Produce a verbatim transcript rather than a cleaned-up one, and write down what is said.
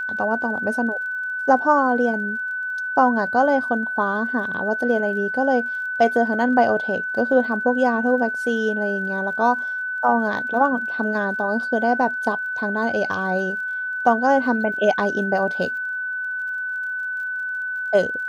ตองว่าตองแบบไม่สนุกแล้วพอเรียนตองอะก็เลยค้นคว้าหาว่าจะเรียนอะไรดีก็เลยไปเจอทางด้านไบโอเทคก็คือทำพวกยาพวกวัคซีนอะไรอย่างเงี้ยแล้วก็ตองอะระหว่างทำงานตองก็คือได้แบบจับทางด้านเอไอตองก็เลยทำเป็น เอ ไอ in Biotech เออ